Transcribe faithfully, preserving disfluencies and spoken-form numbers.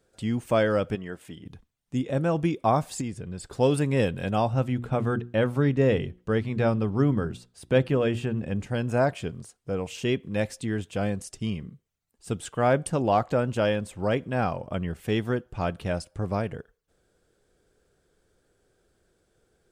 do you fire up in your feed? The M L B offseason is closing in, and I'll have you covered every day, breaking down the rumors, speculation, and transactions that'll shape next year's Giants team. Subscribe to Locked On Giants right now on your favorite podcast provider.